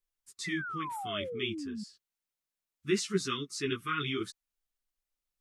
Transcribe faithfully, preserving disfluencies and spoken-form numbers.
two point five meters. This results in a value of